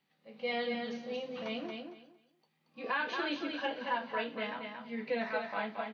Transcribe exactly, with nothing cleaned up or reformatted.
Again, the same thing. You actually, if you cut it in half right now, you're gonna have fine, fine